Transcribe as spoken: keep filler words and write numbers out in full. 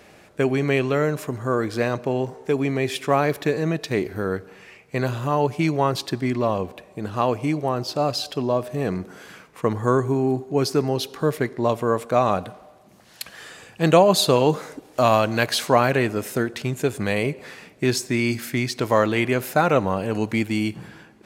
that we may learn from her example, that we may strive to imitate her in how he wants to be loved, in how he wants us to love him, from her who was the most perfect lover of God. And also, uh, next Friday, the thirteenth of May, is the feast of Our Lady of Fatima. It will be the